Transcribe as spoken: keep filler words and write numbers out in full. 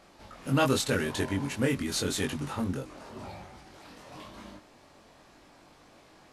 Another stereotypy which may be associated with hunger.